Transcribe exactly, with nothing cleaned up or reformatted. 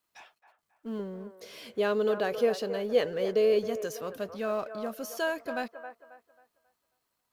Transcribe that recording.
Mm. Ja, men och där kan jag känna igen mig. Det är jättesvårt för att jag jag försöker verk